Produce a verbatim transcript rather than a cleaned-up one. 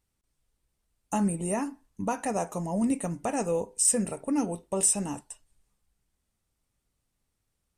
Emilià va quedar com a únic emperador, sent reconegut pel senat.